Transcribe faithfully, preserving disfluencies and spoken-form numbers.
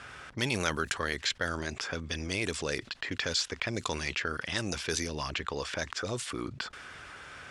Many laboratory experiments have been made of late to test the chemical nature and the physiological effects of foods.